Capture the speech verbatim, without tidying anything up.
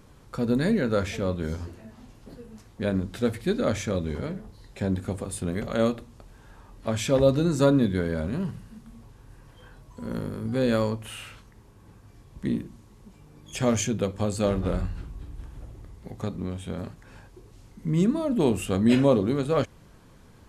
Kadını her yerde aşağılıyor. Yani trafikte de aşağılıyor. Kendi kafasına göre. Aşağıladığını zannediyor yani. Ee, veyahut bir çarşıda, pazarda o kadın mesela mimar da olsa, mimar oluyor mesela